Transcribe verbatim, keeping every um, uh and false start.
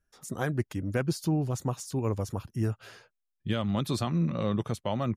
einen Einblick geben. Wer bist du, was machst du oder was macht ihr? Ja, moin zusammen, äh, Lukas Baumann,